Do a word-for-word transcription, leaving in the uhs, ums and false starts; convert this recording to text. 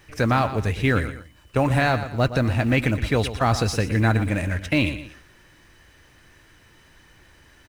them out with a hearing. Don't have, let them ha- make an appeals process that you're not even going to entertain.